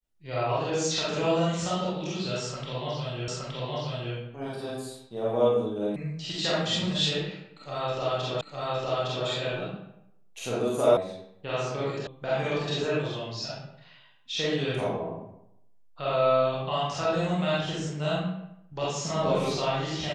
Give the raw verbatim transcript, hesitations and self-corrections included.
Ya alırız, çadırı olan insan da buluruz ya, sıkıntı olmaz bence. Evet evet. Ya vardır ben. Hı, hiç yapmış mıydın şey aa, daha önce daha önce başka yerde? Çadır tar. Yazlık bölgede. Ben bir rota çizerim o zaman sen. Şey diyorum. Tamam. aa, Antalya'nın merkezinden batısına doğru Batı. sahil